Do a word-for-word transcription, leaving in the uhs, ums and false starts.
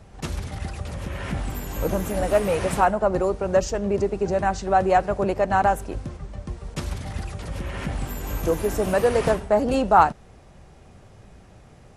उधम सिंह नगर में किसानों का विरोध प्रदर्शन, बीजेपी की जन आशीर्वाद यात्रा को लेकर नाराजगी। टोक्यो से मेडल लेकर पहली बार